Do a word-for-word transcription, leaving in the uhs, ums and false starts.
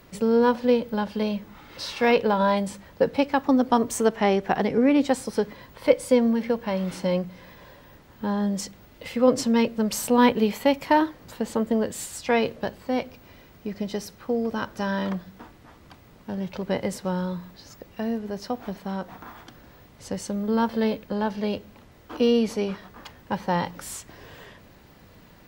These lovely, lovely straight lines that pick up on the bumps of the paper, and it really just sort of fits in with your painting. And if you want to make them slightly thicker for something that's straight but thick, you can just pull that down a little bit as well. Just go over the top of that. So some lovely, lovely, easy effects.